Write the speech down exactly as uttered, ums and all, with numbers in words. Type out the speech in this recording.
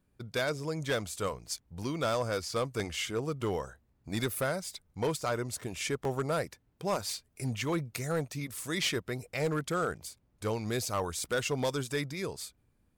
Dazzling gemstones. Blue Nile has something she'll adore. Need it fast? Most items can ship overnight. Plus, enjoy guaranteed free shipping and returns. Don't miss our special Mother's Day deals.